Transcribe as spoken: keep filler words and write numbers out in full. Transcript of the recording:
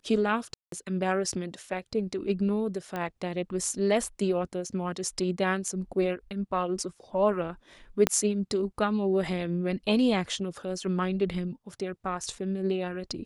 He laughed, his embarrassment affecting to ignore the fact that it was less the author's modesty than some queer impulse of horror which seemed to come over him when any action of hers reminded him of their past familiarity.